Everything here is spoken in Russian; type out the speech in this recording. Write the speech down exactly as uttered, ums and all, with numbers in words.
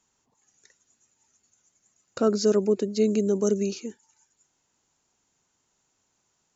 как заработать деньги на барвихе